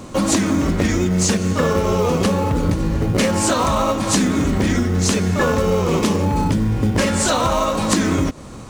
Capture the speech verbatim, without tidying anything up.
Too beautiful. It's all too beautiful. It's all too